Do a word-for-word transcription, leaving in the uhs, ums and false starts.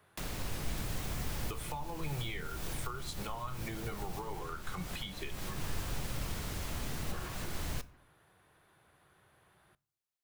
The following year, the first non-Newnham rower competed.